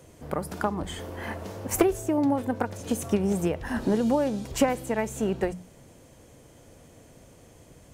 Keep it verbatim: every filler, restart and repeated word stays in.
Просто камыш. Встретить его можно практически везде, на любой части России. То есть